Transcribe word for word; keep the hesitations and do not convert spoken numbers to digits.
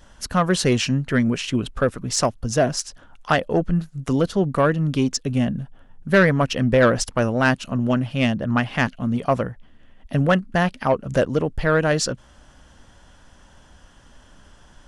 This conversation, during which she was perfectly self-possessed, I opened the little garden gate again, very much embarrassed by the latch on one hand and my hat on the other, and went back out of that little paradise of